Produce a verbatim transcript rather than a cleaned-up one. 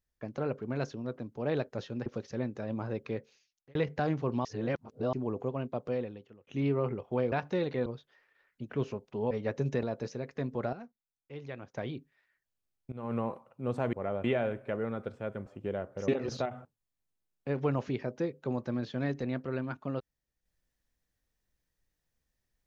entre la primera y la segunda temporada y la actuación de él fue excelente, además de que él estaba informado, se le involucró con el papel, él leyó los libros, los juegos, incluso tuvo, ya te enteré, la tercera temporada, él ya no está ahí. No, no, no sabía que había una tercera temporada siquiera, pero sí, está. Eh, bueno, fíjate, como te mencioné, él tenía problemas con los